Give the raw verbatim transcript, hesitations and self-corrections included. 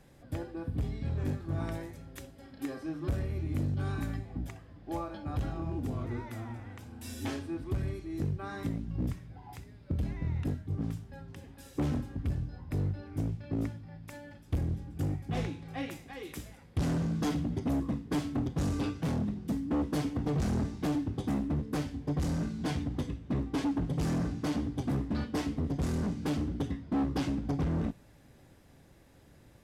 and the feeling right. Yes, it's ladies' night. What a night, what a night. Yes, it's ladies' night. Hey, hey, hey.